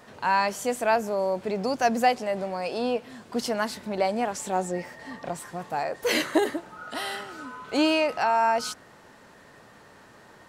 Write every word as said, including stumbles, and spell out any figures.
Все сразу придут, обязательно, я думаю, и куча наших миллионеров сразу их расхватает. И